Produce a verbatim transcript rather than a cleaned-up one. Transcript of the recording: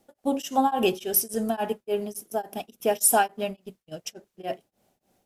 konuşmalar geçiyor. Sizin verdikleriniz zaten ihtiyaç sahiplerine gitmiyor. Çöple,